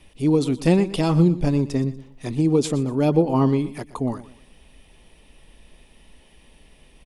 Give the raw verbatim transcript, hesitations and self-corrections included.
He was Lieutenant Calhoun Pennington, and he was from the rebel army at Corinth.